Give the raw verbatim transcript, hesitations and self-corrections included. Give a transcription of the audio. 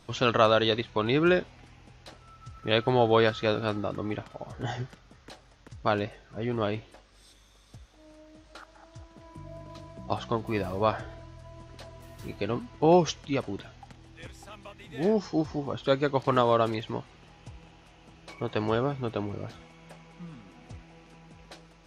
Tenemos el radar ya disponible. Mira cómo voy así andando, mira. Oh. Vale, hay uno ahí. Vamos con cuidado, va. Y que no... ¡Hostia puta! Uf, uf, uf. Estoy aquí acojonado ahora mismo. No te muevas, no te muevas.